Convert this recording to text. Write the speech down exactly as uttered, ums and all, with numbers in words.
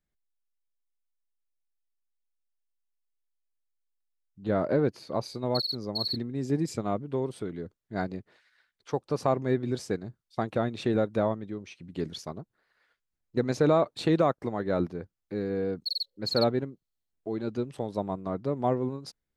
Ya evet, aslına baktığın zaman filmini izlediysen abi doğru söylüyor. Yani çok da sarmayabilir seni. Sanki aynı şeyler devam ediyormuş gibi gelir sana. Ya mesela şey de aklıma geldi. Ee, mesela benim oynadığım son zamanlarda Marvel'ın